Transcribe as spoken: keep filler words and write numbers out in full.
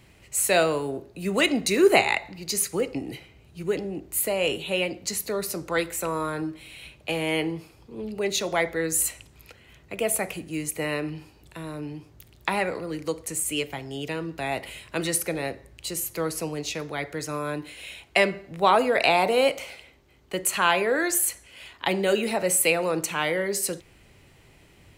So you wouldn't do that. You just wouldn't. You wouldn't say, hey, just throw some brakes on and windshield wipers. I guess I could use them. Um, I haven't really looked to see if I need them, but I'm just going to just throw some windshield wipers on. And while you're at it, the tires, I know you have a sale on tires, so